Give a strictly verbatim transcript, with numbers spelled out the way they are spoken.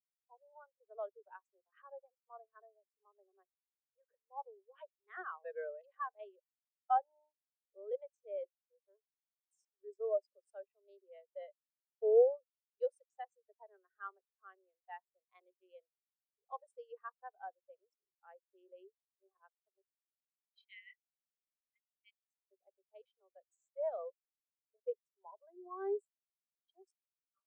everyone, because a lot of people ask me, how do I get into modelling, how do I get into modelling? I'm like, you can model right now. Literally. You have a unlimited mm-hmm. resource called social media that all your successes depend on how much time you invest and energy, and obviously you have to have other things. Ideally, you have something to share and it's educational, but still, if it's modelling wise, just